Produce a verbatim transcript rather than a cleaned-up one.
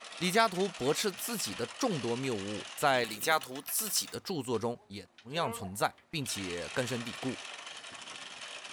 李嘉图驳斥自己的众多谬误，在李嘉图自己的著作中也同样存在，并且根深蒂固。